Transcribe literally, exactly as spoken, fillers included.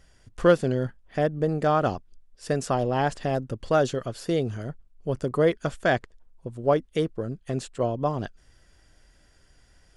prisoner had been got up, since I last had the pleasure of seeing her, with a great effect of white apron and straw bonnet.